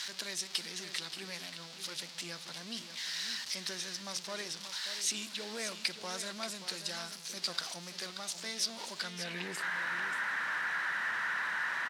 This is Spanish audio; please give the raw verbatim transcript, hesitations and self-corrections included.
trece quiere decir que la primera no fue efectiva para mí. Entonces es más por eso. Si yo veo que puedo hacer más, entonces ya me toca o meter más peso o cambiar el